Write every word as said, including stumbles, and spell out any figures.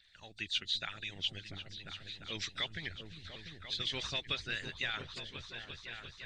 al dit soort stadions met overkappingen. Dus dat is wel grappig. De, ja,